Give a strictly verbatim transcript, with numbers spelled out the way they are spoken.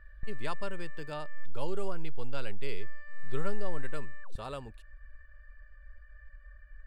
వ్యాపారవేత్తగా గౌరవాన్ని పొందాలంటే దృఢంగా ఉండటం చాలా ముఖ్యం.